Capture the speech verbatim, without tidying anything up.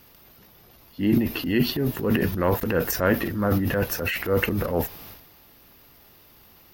Jene Kirche wurde im Laufe der Zeit immer wieder zerstört und aufgebaut.